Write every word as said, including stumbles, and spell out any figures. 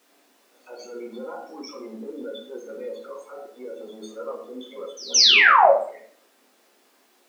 Es realitzarà un sol intent després d'haver escalfat i es desllliurarà el temps que les files s'hi dediquen.